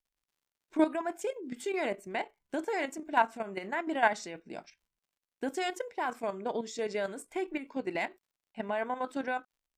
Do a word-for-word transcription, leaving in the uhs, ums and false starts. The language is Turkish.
Programatiğin bütün yönetimi data yönetim platformu denilen bir araçla yapılıyor. Data yönetim platformunda oluşturacağınız tek bir kod ile hem arama motoru,